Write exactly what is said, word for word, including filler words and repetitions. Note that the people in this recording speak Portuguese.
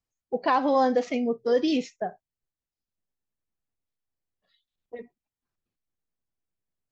O carro anda sem motorista?